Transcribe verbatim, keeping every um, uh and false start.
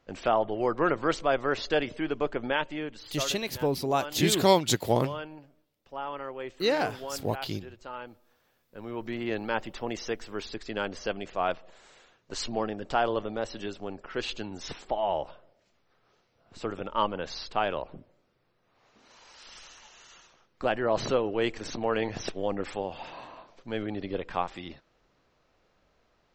infallible word. We're in a verse-by-verse study through the book of Matthew. Just Chin exposed a lot, too. Just call him Jaquan. One, plowing our way through yeah, one passage at a time. And we will be in Matthew twenty-six, verse sixty-nine to seventy-five this morning. The title of the message is When Christians Fall. Sort of an ominous title. Glad you're all so awake this morning. It's wonderful. Maybe we need to get a coffee.